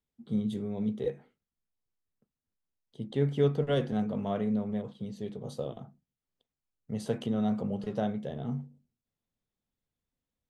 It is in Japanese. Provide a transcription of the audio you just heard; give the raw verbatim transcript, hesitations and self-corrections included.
時に自分を見て、結局気を取られてなんか周りの目を気にするとかさ、目先のなんかモテたいみたいな、